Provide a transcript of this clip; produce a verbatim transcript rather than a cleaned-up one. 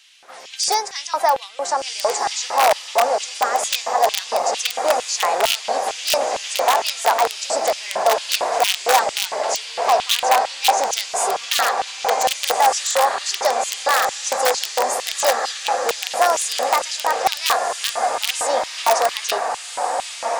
宣传照在网络上面流传之后，网友就发现他的两眼之间变窄了，鼻子变挺，嘴巴变小，还有就是整个人都变漂亮了，几乎太夸张，应该是整形吧。不过周慧倒是说不是整形啦，是接受公司的建议改变了造型，大家说她漂亮，她很高兴，还说她这